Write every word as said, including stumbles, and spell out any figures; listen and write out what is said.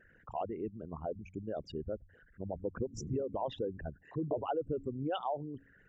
gerade eben in einer halben Stunde erzählt hat, nochmal verkürzt hier darstellen kann. Auf alle Fälle von mir auch ein